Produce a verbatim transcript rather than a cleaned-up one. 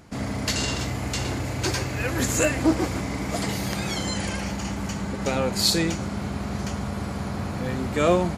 Everything. Up out of the seat. There you go.